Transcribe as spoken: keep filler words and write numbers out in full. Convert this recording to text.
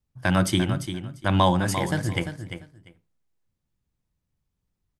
Và nó chín là màu nó sẽ rất là đẹp.